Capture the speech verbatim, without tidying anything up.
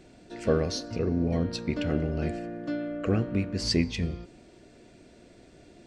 for us the rewards of eternal life. Grant, we beseech you,